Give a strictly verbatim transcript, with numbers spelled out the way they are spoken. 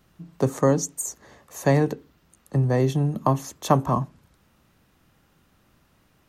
the First's failed invasion of Champa.